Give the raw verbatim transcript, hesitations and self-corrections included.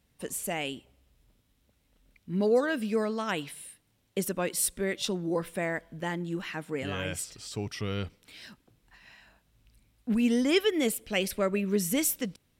say, more of your life is about spiritual warfare than you have realized. Yes, so true. We live in this place where we resist the